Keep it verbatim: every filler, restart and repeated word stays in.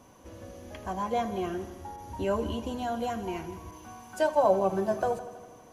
把它晾凉，油一定要晾凉。这会儿我们的豆腐